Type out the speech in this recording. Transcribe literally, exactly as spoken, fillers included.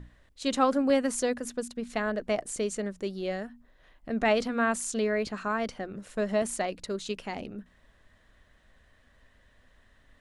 She told him where the circus was to be found at that season of the year, and bade him ask Sleary to hide him, for her sake, till she came.